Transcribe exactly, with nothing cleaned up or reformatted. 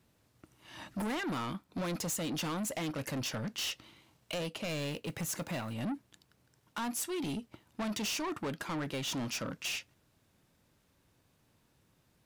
Grandma went to Saint John's Anglican Church, aka Episcopalian. Aunt Sweetie went to Shortwood Congregational Church.